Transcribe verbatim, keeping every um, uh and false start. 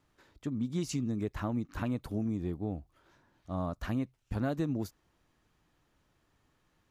좀 이길 수 있는 게 다음이 당에 도움이 되고 어, 당의 변화된 모습